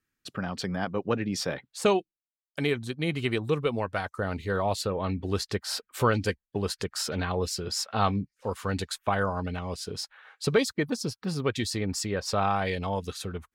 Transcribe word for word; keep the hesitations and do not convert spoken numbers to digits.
mispronouncing that, but what did he say? So I need to, need to give you a little bit more background here also on ballistics, forensic ballistics analysis, um, or forensics firearm analysis. So basically, this is this is what you see in C S I and all of the sort of